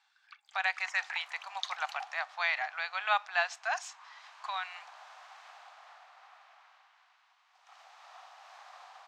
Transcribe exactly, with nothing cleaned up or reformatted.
para que se frite como por la parte de afuera. Luego lo aplastas con